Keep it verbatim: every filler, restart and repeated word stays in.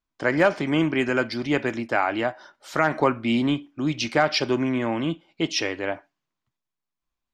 Tra gli altri membri della giuria per l'Italia, Franco Albini, Luigi Caccia Dominioni, eccetera.